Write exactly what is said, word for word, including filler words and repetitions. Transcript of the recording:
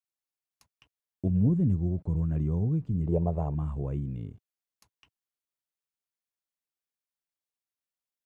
Ũmũthĩ nĩ gũgũkorwo na riũa gũgĩkinyĩria mathaa ma hwaĩ-inĩ.